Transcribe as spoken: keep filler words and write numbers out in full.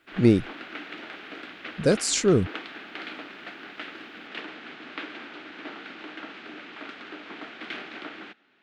Wait, that's true.